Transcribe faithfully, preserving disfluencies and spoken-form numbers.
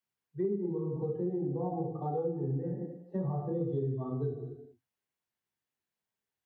Bir umman kotenin bab û kalanên me tev hatine ceribandin.